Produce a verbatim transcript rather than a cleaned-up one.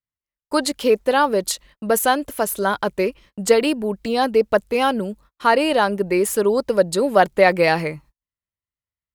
ਕੁੱਝ ਖੇਤਰਾਂ ਵਿੱਚ, ਬਸੰਤ ਫ਼ਸਲਾਂ ਅਤੇ ਜੜੀ ਬੂਟੀਆਂ ਦੇ ਪੱਤਿਆਂ ਨੂੰ ਹਰੇ ਰੰਗ ਦੇ ਸਰੋਤ ਵਜੋਂ ਵਰਤਿਆ ਗਿਆ ਹੈ।